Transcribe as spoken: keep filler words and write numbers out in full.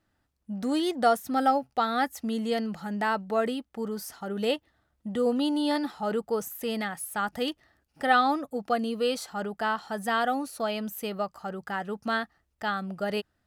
दुई दशमलव पाँच मिलियनभन्दा बढी पुरुषहरूले डोमिनियनहरूको सेना साथै क्राउन उपनिवेशहरूका हजारौँ स्वयंसेवकहरूका रूपमा काम गरे।